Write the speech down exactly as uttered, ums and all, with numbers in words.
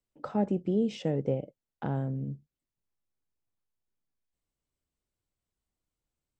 Cardi B showed it. Um,